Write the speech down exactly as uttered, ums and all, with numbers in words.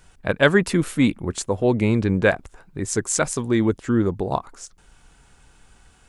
At every two feet which the hole gained in depth, they successively withdrew the blocks.